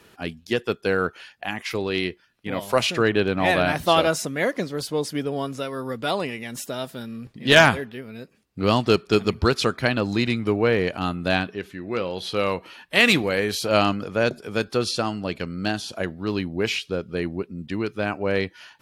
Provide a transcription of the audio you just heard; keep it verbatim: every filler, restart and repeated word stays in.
I get that they're actually, you know, well, frustrated and all and that. I thought so. us Americans were supposed to be the ones that were rebelling against stuff, and you know, yeah, they're doing it. Well, the, the, the Brits are kind of leading the way on that, if you will. So anyways, um, that that does sound like a mess. I really wish that they wouldn't do it that way.